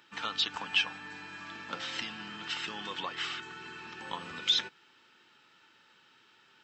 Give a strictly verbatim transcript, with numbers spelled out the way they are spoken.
Consequential. A thin film of life on an obscure